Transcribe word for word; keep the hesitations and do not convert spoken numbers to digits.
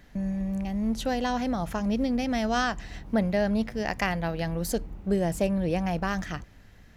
อืมงั้นช่วยเล่าให้หมอฟังนิดนึงได้ไหมว่าเหมือนเดิมนี่คืออาการเรายังรู้สึกเบื่อเซ็งหรือยังไงบ้างค่ะ